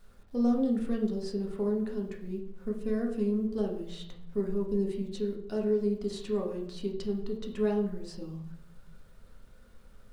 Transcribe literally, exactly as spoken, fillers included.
Alone and friendless in a foreign country, her fair fame blemished, her hope in the future utterly destroyed, she attempted to drown herself.